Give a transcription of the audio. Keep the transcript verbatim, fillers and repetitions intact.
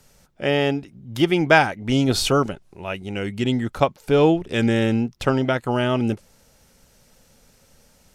And giving back, being a servant, like, you know, getting your cup filled and then turning back around and then